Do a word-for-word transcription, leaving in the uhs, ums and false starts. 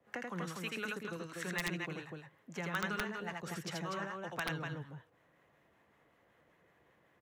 con los ciclos de producción agrícola, llamándola la cosechadora o paloma.